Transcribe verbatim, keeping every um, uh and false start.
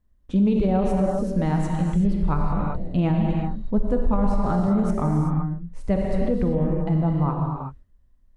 Jimmie Dale slipped his mask into his pocket and, with the parcel under his arm, stepped to the door and unlocked.